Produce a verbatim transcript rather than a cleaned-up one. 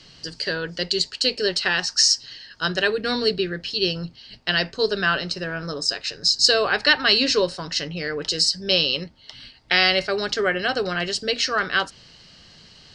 of code that do particular tasks um, that I would normally be repeating, and I pull them out into their own little sections. So I've got my usual function here, which is main, and if I want to write another one, I just make sure I'm out